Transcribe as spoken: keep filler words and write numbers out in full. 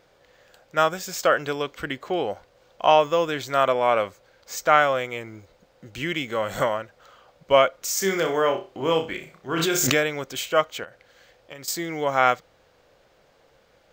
Now this is starting to look pretty cool. Although there's not a lot of styling and beauty going on, but soon there will, will be. We're just getting with the structure, and soon we'll have